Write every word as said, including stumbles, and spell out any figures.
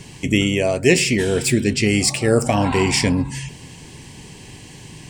The uh, this year through the Jays Care Foundation,